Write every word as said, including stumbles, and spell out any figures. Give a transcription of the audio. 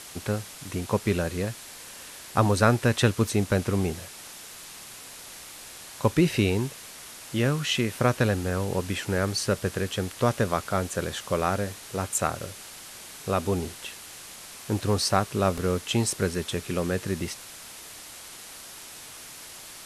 din copilărie, amuzantă cel puțin pentru mine. Copii fiind, eu și fratele meu obișnuiam să petrecem toate vacanțele școlare la țară, la bunici, într-un sat la vreo cincisprezece kilometri distanță.